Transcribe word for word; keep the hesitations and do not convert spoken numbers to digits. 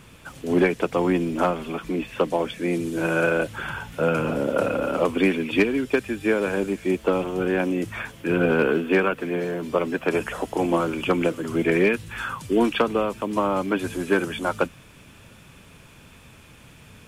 ولاية تطاوين نهار الخميس سبعة وعشرين ابريل الجاري. وكانت الزياره هذه في اطار يعني الزيارات اللي برمتها رئاسه الحكومه الجمله من الولايات، وان شاء الله ثم مجلس وزاري باش نعقد